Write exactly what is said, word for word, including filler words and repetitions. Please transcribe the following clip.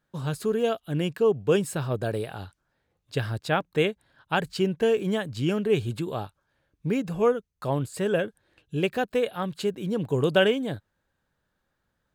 ᱦᱟᱹᱥᱩ ᱨᱮᱭᱟᱜ ᱟᱹᱱᱟᱹᱭᱠᱟᱹᱣ ᱵᱟᱹᱧ ᱥᱟᱦᱟᱣ ᱫᱟᱲᱮᱭᱟᱜᱼᱟ ᱡᱟᱦᱟᱸ ᱪᱟᱯᱛᱮ ᱟᱨ ᱪᱤᱱᱛᱟᱹ ᱤᱧᱟᱹᱜ ᱡᱤᱭᱚᱱ ᱨᱮ ᱦᱤᱡᱩᱜᱼᱟ ᱾ ᱢᱤᱫ ᱦᱚᱲ ᱠᱟᱣᱩᱱᱥᱮᱞᱚᱨ ᱞᱮᱠᱟᱛᱮ ᱟᱢ ᱪᱮᱫ ᱤᱧᱮᱢ ᱜᱚᱲᱚ ᱫᱟᱲᱮᱭᱟᱹᱧᱟᱹ ?